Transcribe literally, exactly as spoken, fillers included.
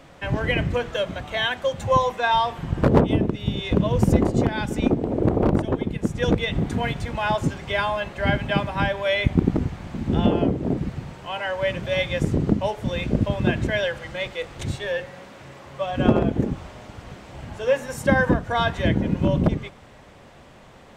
And we're going to put the mechanical twelve valve in the oh six chassis so we can still get twenty-two miles to the gallon driving down the highway um, on our way to Vegas. Hopefully, pulling that trailer if we make it, we should. But uh, so this is the start of our project, and we'll keep you